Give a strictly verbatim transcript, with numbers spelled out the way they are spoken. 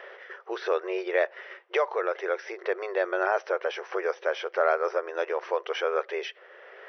huszonnégyre gyakorlatilag szinte mindenben a háztartások fogyasztása talán az, ami nagyon fontos adat, és